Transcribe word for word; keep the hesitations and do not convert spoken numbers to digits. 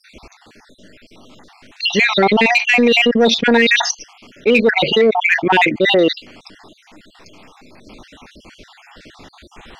Yeah, am I getting the English when I ask? Eager to hear what it might be.